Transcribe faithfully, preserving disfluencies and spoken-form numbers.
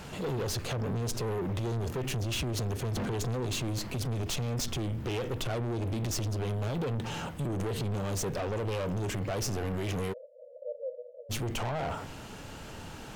as a cabinet minister dealing with veterans issues and defence personnel issues, gives me the chance to be at the table where the big decisions are being made, and you would recognise that a lot of our military bases are in regional areas retire.